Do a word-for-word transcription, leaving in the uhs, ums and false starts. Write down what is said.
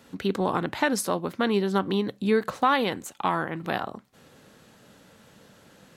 people on a pedestal with money does not mean your clients are and will.